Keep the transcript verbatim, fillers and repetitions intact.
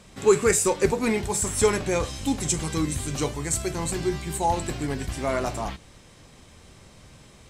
Poi questo è proprio un'impostazione per tutti i giocatori di questo gioco che aspettano sempre di più forte prima di attivare la trap.